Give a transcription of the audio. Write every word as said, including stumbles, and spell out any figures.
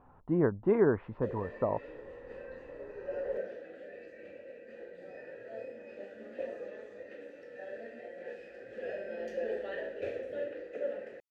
Dear, dear, she said to herself.